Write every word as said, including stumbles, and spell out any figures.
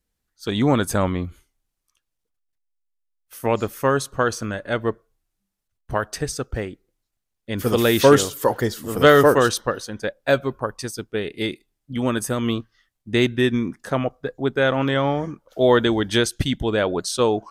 So you want to tell me, for the first person to ever participate in for fellatio, the first, for, okay, for the very first. first person to ever participate, it, you want to tell me they didn't come up th- with that on their own, or they were just people that would so